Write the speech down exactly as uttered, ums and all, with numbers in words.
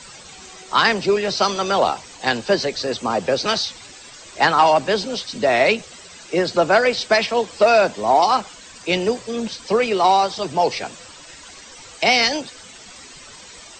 I'm Julius Sumner Miller, and physics is my business. And our business today is the very special third law in Newton's three laws of motion. And